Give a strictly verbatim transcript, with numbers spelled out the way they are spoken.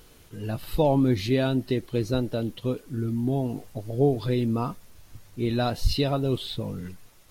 La forme géante est présente entre le mont Roraima et la Sierra do Sol.